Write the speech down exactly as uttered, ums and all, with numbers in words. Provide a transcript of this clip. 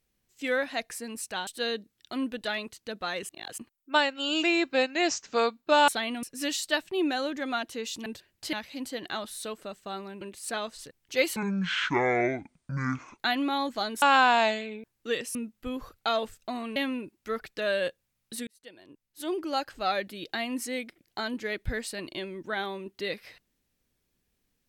Vier Hexenstadt steht unbedankt dabei. Mein Leben ist vorbei. Seinem sich Stephanie melodramatisch und nach hinten aufs Sofa fallen und saufen. Jason schaut mich einmal wann sie liest ein Buch auf und ihm brückte zu stimmen. Zum Glück war die einzige andere Person im Raum dick.